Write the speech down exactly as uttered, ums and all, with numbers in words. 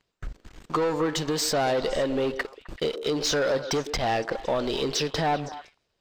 go over to this side and make insert a div tag on the insert tab.